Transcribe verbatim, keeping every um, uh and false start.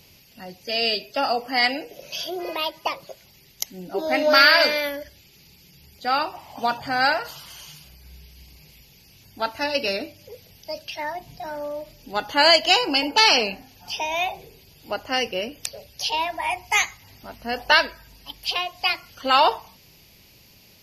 Này chê cho open open bao cho water water kìa water cái mến tê water kìa water tắc close